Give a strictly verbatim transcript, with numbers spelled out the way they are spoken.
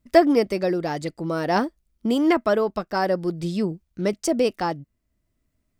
ಕೃತಜ್ಞತೆಗಳು ರಾಜಕುಮಾರಾ, ನಿನ್ನ ಪರೋಪಕಾರ ಬುದ್ಧಿಯು ಮೆಚ್ಚಬೇಕಾದ್ದು.